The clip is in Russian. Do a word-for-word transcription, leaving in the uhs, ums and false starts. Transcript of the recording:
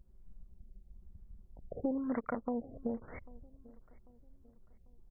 фильм роковой случай.